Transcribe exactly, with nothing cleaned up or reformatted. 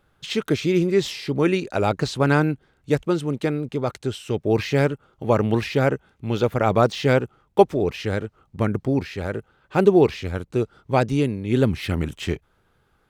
أسۍ چھِ کٔشیٖر ہٕنٛدِس شُمٲلی علاقس وَنان یَتھ منٛز وٕنکیٚن کہِ وقتہٕ سوپور شہر، ورمُل شہر، مظفرآباد شہر، کۄپوور شہر، بنڈپور شہر، ہندوور شہر تہٕ وادی نیلم شٲمِل چھِ۔